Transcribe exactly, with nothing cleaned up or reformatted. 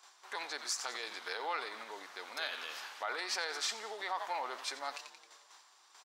경제 비슷하게 이제 매월 내리는 거기 때문에 네네. 말레이시아에서 신규 고객 확보는 어렵지만